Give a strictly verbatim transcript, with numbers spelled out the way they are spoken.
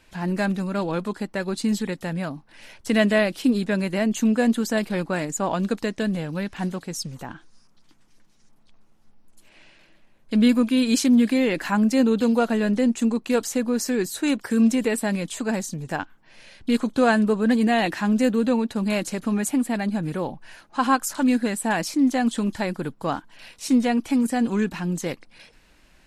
반감 등으로 월북했다고 진술했다며 지난달 킹 이병에 대한 중간 조사 결과에서 언급됐던 내용을 반복했습니다. 미국이 이십육 일 강제 노동과 관련된 중국 기업 세 곳을 수입 금지 대상에 추가했습니다. 미 국토안보부는 이날 강제 노동을 통해 제품을 생산한 혐의로 화학 섬유 회사 신장종탈그룹과 신장탱산울방잭,